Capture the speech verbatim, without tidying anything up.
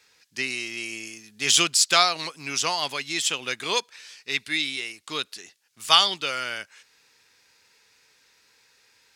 des, des auditeurs nous ont envoyé sur le groupe. Et puis, écoute, vendre un...